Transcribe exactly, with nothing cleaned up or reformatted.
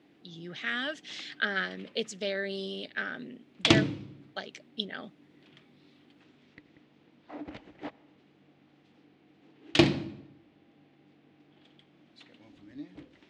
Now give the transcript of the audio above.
you have. Um, it's very, um, they're like, you know, let's get one from in here.